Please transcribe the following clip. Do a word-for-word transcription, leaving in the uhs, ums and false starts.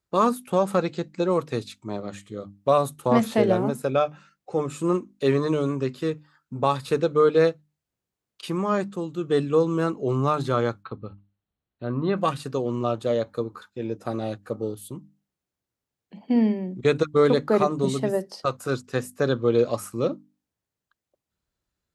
bazı tuhaf hareketleri ortaya çıkmaya başlıyor. Bazı tuhaf şeyler. Mesela. Mesela komşunun evinin önündeki bahçede böyle kime ait olduğu belli olmayan onlarca ayakkabı. Yani niye bahçede onlarca ayakkabı, kırk elli tane ayakkabı olsun? Hmm. Ya da böyle Çok kan garipmiş, dolu bir evet. satır testere böyle asılı.